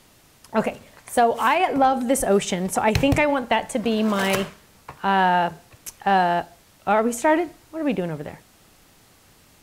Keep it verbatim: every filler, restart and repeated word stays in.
Okay, so I love this ocean, so I think I want that to be my, uh, uh, are we started? What are we doing over there?